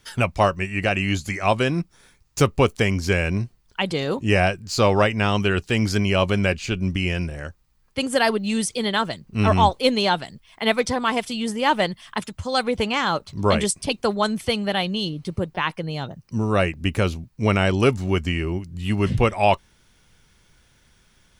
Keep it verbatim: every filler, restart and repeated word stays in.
an apartment, you got to use the oven to put things in. I do. Yeah. So right now there are things in the oven that shouldn't be in there. Things that I would use in an oven mm-hmm. are all in the oven. And every time I have to use the oven, I have to pull everything out right. and just take the one thing that I need to put back in the oven. Right. Because when I lived with you, you would put all